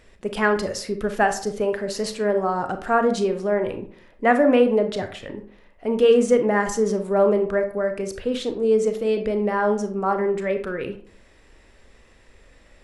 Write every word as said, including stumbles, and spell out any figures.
The Countess, who professed to think her sister-in-law a prodigy of learning, never made an objection, and gazed at masses of Roman brickwork as patiently as if they had been mounds of modern drapery.